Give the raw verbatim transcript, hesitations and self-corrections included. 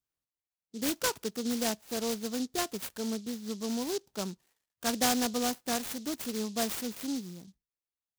Да и как тут умиляться розовым пяточкам и беззубым улыбкам, когда она была старшей дочерью в большой семье?